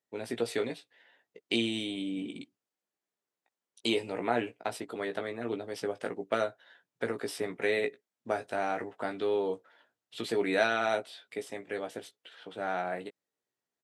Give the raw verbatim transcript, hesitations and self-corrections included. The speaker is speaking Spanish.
algunas situaciones y, y es normal, así como ella también algunas veces va a estar ocupada, pero que siempre va a estar buscando su seguridad, que siempre va a ser, o sea,